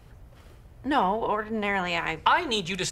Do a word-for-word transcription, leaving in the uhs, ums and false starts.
No, ordinarily I... I need you to